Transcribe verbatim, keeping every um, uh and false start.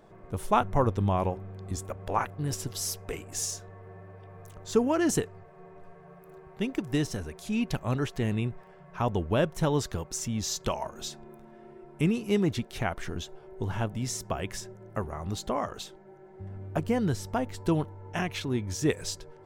The flat part of the model is the blackness of space. So what is it? Think of this as a key to understanding how the Webb telescope sees stars. Any image it captures will have these spikes around the stars. Again, the spikes don't actually exist.